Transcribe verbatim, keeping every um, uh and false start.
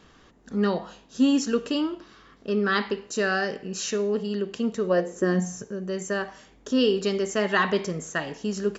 No, he is looking in my picture. Show he looking towards us. There's a cage and there's a rabbit inside. He's looking